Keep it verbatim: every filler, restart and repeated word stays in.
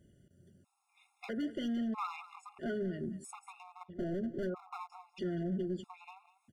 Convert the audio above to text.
Everything in life is a omen. Told, or journal he was reading,